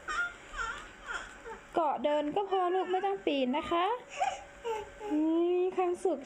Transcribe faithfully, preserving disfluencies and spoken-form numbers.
เกาะเดินก็พอลูกไม่ต้องปีนนะคะนี่ความสุข